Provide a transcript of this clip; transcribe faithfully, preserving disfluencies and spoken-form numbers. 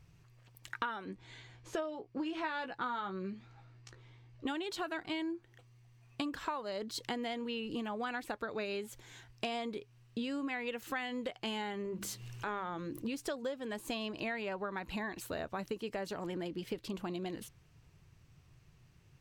Um, so we had um, known each other in in college, and then we, you know, went our separate ways. And you married a friend, and um, you still live in the same area where my parents live. I think you guys are only maybe fifteen, twenty minutes